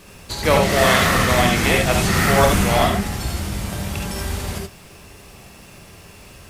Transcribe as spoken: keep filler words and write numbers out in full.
Scope one we're going to get. That's the fourth one.